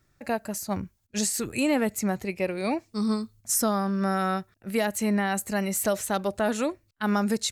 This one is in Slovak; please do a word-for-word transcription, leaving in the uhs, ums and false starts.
Tak aká som. Že sú iné veci ma triggerujú. Uh-huh. Som uh, viacej na strane self-sabotážu a mám väčší